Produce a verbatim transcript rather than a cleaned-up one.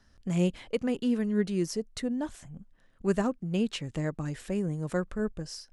Nay, it may even reduce it to nothing, without nature thereby failing of her purpose.